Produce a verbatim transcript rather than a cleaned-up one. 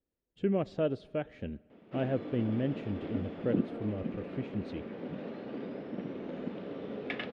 To my satisfaction, I have been mentioned in the credits for my proficiency.